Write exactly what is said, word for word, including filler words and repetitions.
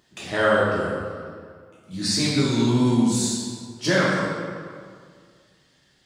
character. You seem to lose Jennifer.